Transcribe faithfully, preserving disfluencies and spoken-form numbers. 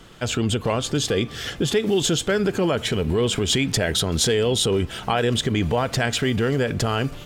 classrooms across the state. The state will suspend the collection of gross receipt tax on sales, so items can be bought tax-free during that time.